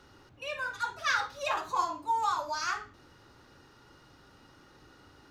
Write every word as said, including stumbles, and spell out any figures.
นี่มึงเอาเท้าเขี่ยของกูเหรอวะ